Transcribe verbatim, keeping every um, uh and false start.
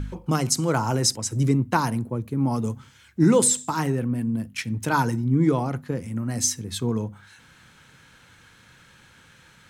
Miles Morales possa diventare in qualche modo lo Spider-Man centrale di New York e non essere solo